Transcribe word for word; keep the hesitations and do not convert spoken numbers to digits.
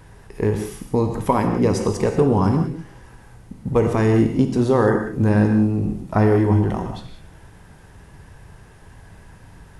if, well, fine, yes, let's get the wine, but if I eat dessert, then I owe you one hundred dollars.